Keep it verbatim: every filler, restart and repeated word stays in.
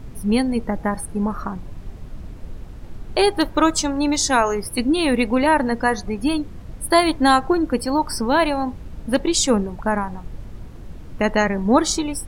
сменный татарский махан. Это, впрочем, не мешало Евстигнею регулярно каждый день ставить на огонь котелок с варевом, запрещенным Кораном. Татары морщились,